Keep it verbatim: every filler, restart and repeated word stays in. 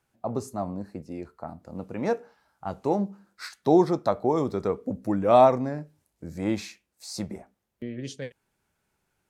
об основных идеях Канта. Например, о том, что же такое вот эта популярная вещь в себе. Лично